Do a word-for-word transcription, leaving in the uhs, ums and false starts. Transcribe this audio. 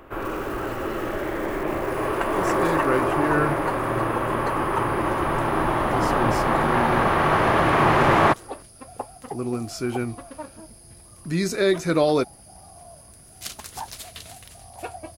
This egg right here. This one's secreted. A little incision. These eggs had all